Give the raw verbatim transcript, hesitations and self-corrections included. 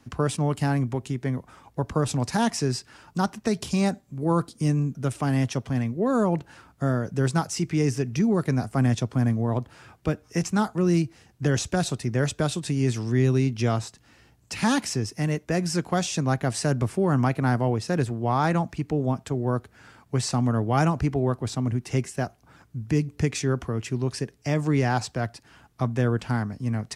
personal accounting, bookkeeping, or personal taxes. Not that they can't work in the financial planning world, or there's not C P As that do work in that financial planning world, but it's not really their specialty. Their specialty is really just taxes. And it begs the question, like I've said before, and Mike and I have always said, is why don't people want to work with someone, or why don't people work with someone who takes that big picture approach, who looks at every aspect of their retirement? You know,